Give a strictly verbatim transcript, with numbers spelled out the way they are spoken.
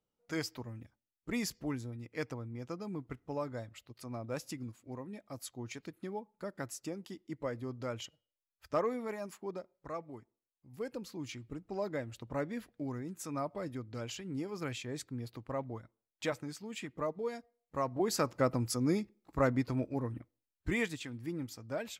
Тест уровня. При использовании этого метода мы предполагаем, что цена, достигнув уровня, отскочит от него, как от стенки, и пойдет дальше. Второй вариант входа – пробой. В этом случае предполагаем, что пробив уровень, цена пойдет дальше, не возвращаясь к месту пробоя. Частный случай пробоя – пробой с откатом цены к пробитому уровню. Прежде чем двинемся дальше,